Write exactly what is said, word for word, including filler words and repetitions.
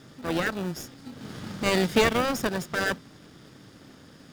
apoyarnos. El fierro se les paga